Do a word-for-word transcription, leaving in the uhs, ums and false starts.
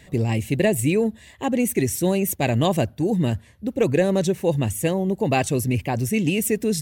Life Brasil abre inscrições para a nova turma do Programa de Formação no Combate aos Mercados Ilícitos